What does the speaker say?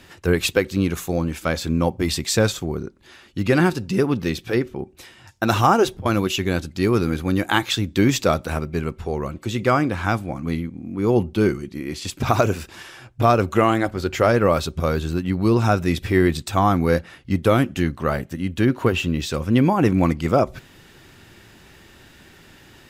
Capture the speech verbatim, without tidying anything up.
They're expecting you to fall on your face and not be successful with it. You're going to have to deal with these people. And the hardest point at which you're going to have to deal with them is when you actually do start to have a bit of a poor run, because you're going to have one. We we all do. It, it's just part of part of growing up as a trader, I suppose, is that you will have these periods of time where you don't do great, that you do question yourself, and you might even want to give up.